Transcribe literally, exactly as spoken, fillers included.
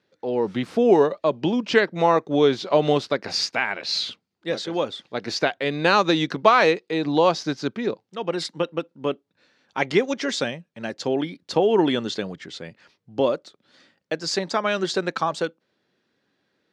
or before, a blue check mark was almost like a status. Yes, like it a, was like a stat. And now that you could buy it, it lost its appeal. No, but it's but but but I get what you're saying, and I totally totally understand what you're saying. But at the same time, I understand the concept